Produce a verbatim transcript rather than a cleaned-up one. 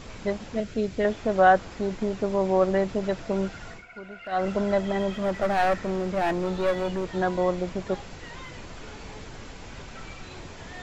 जब मैं टीचर से बात की थी तो वो बोल रहे थे, जब तुम पूरे साल तुमने मैंने तुम्हें पढ़ाया तुमने ध्यान नहीं दिया, वो भी इतना बोल रही थी तो